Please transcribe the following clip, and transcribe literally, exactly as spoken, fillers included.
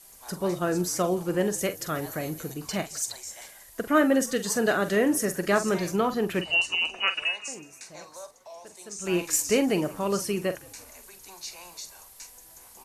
Multiple homes sold within a set time frame could be taxed. The Prime Minister Jacinda Ardern says the government is not introducing tax, but simply extending a policy that